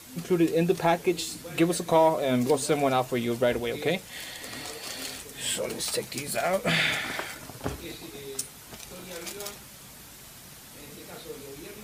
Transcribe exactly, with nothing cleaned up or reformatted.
included in the package, give us a call and we'll send one out for you right away, okay? So let's take these out.